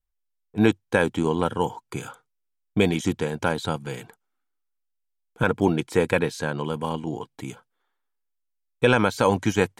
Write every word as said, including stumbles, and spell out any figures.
Nyt täytyy olla rohkea. Meni syteen tai saveen. Hän punnitsee kädessään olevaa luotia. Elämässä on kyse